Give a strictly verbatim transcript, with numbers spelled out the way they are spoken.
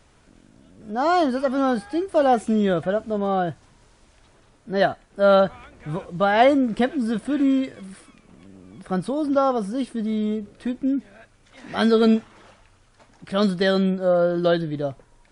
Nein, du sollst einfach nur das Ding verlassen hier. Verdammt nochmal. Naja, äh, bei einem kämpfen sie für die Franzosen da, was weiß ich, für die Typen. Im anderen klauen sie deren äh, Leute wieder.